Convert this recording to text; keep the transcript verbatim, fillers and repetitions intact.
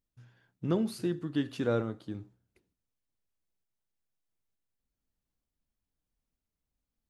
Não sei por que que tiraram aquilo.